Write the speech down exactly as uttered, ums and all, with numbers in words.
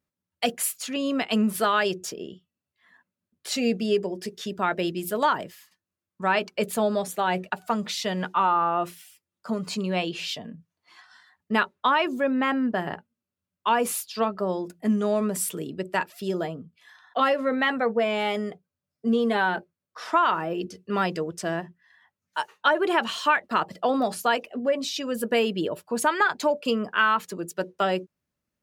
extreme anxiety to be able to keep our babies alive, right? It's almost like a function of continuation. Now, I remember I struggled enormously with that feeling. I remember when Nina cried, my daughter, I would have heart palpit almost like when she was a baby. Of course, I'm not talking afterwards, but like